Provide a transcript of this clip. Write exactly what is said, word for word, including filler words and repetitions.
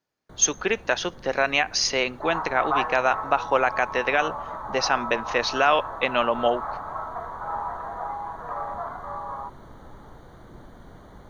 Su cripta subterránea se encuentra ubicada bajo la catedral de San Venceslao en Olomouc.